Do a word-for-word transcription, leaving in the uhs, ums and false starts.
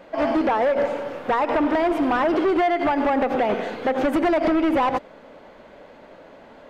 With the diet, diet compliance might be there at one point of time, but physical activity is absolutely